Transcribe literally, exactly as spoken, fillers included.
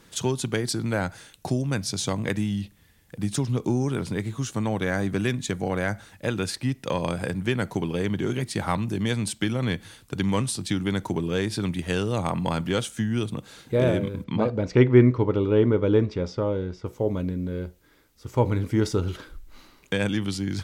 tråde tilbage til den der Koeman-sæson. Er det i, er det i to tusind og otte eller sådan? Jeg kan ikke huske, hvornår det er i Valencia, hvor det er alt er skidt, og han vinder Copa del Rey, men det er jo ikke rigtig ham. Det er mere sådan spillerne, der demonstrativt vinder Copa del Rey, selvom de hader ham, og han bliver også fyret og sådan noget. Ja, øh, man, man skal ikke vinde Copa del Rey med Valencia, så, så får man en, så får man en fyreseddel. Ja, lige præcis.